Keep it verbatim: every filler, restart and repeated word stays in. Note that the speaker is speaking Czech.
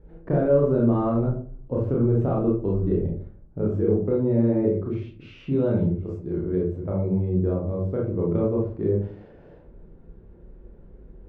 Karel Zeman o sedmdesát let později. Prostě úplně jako šílený prostě věci tam umějí dělat, no, jsou taky obrazovky.